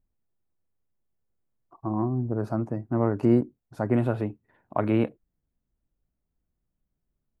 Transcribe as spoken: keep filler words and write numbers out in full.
Ah, interesante. No, porque aquí, o sea, aquí no es así. Aquí